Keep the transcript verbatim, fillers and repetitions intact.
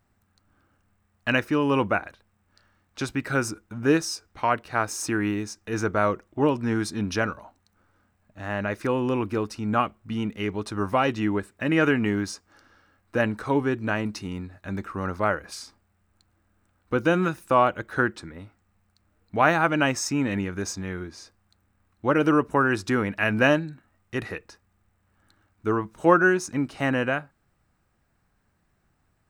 And I feel a little bad, just because this podcast series is about world news in general. And I feel a little guilty not being able to provide you with any other news than covid nineteen and the coronavirus. But then the thought occurred to me, why haven't I seen any of this news? What are the reporters doing? And then it hit. The reporters in Canada